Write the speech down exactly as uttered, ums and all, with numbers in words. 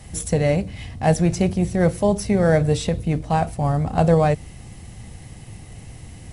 today as we take you through a full tour of the ShipView platform. Otherwise